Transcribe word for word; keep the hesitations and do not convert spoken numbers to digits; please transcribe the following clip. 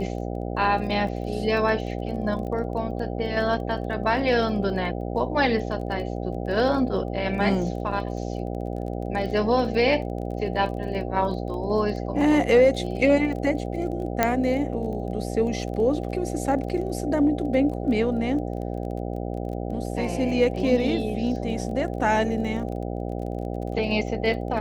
A minha filha, eu acho que não, por conta dela estar tá trabalhando, né? Como ele só tá estudando, é mais hum. fácil. Mas eu vou ver se dá para levar os dois. Como é, eu ia, te, eu ia até te perguntar, né, o, do seu esposo, porque você sabe que ele não se dá muito bem com o meu, né? Não sei é, se ele ia querer isso, vir, tem esse detalhe, né? Tem esse detalhe.